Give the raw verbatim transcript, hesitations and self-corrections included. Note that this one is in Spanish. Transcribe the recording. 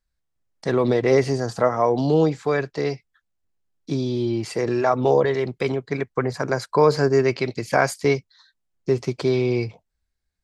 Te lo mereces, has trabajado muy fuerte y sé el amor, el empeño que le pones a las cosas desde que empezaste, desde que